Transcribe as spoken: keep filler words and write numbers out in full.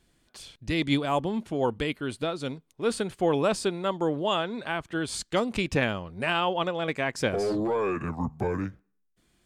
Debut album for Baker's Dozen. Listen for lesson number one after Skunky Town, now on Atlantic Access. All right, everybody.